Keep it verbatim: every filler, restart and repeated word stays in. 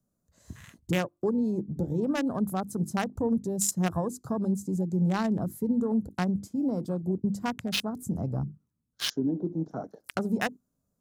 der Uni Bremen und war zum Zeitpunkt des Herauskommens dieser genialen Erfindung ein Teenager. Guten Tag, Herr Schwarzenegger. Schönen guten Tag. Also wie alt,